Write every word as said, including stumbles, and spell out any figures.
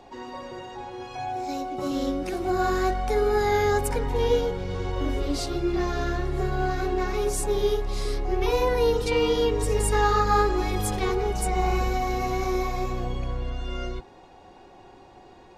I think of what the world could be, a vision of the one I see. A million dreams is all it's gonna take.